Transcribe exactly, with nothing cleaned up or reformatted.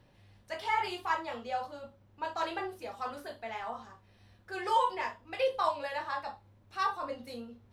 จะแค่รีฟันอย่างเดียวคือมันตอนนี้มันเสียความรู้สึกไปแล้วค่ะคือรูปเนี่ยไม่ได้ตรงเลยนะคะกับภาพความเป็นจริง